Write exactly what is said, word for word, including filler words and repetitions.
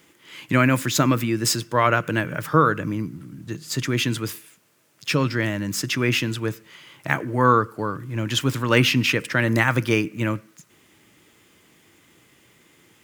You know, I know for some of you, this is brought up, and I've heard, I mean, situations with children and situations with at work or, you know, just with relationships, trying to navigate, you know,